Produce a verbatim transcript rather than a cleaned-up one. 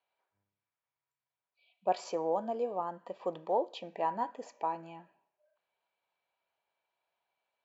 Барселона, Леванте, футбол, чемпионат Испания.